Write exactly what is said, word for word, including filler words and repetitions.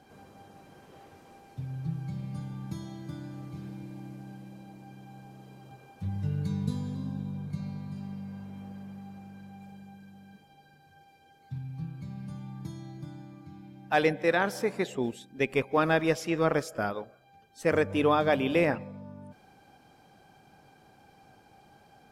Al enterarse Jesús de que Juan había sido arrestado, se retiró a Galilea